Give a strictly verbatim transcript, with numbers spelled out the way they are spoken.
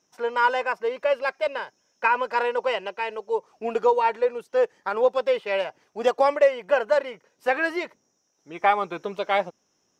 असलं नालायक असलं विकायच लागते ना, काम करायला नको यांना, काय नको, उंडगं वाढले नुसतं आणि ओपते शेळ्या, उद्या कोंबड्या घरदार सगळं जिक. मी काय म्हणतोय तुमचं काय